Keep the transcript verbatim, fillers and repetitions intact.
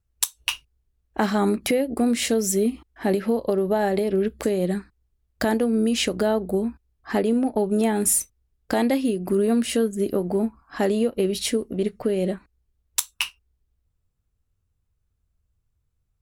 Aha mutwe gw'omushozi hariho orubaare rurikwera kandi omu maisho gagwo harimu obunyaatsi kandi ahaiguru y'omushozi ogwo hariyo ebicu birikwera.